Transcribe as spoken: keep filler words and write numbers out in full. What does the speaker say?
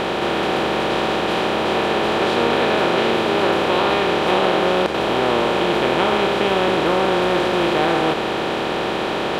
Ethan, how are you feeling going into this week?